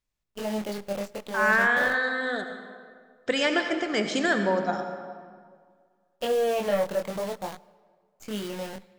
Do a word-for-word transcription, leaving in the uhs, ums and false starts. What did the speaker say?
y la gente es súper respetuosa. Ah, pero ¿y hay más gente en Medellín o en Bogotá? Eh, no, creo que en Bogotá. Sí, no.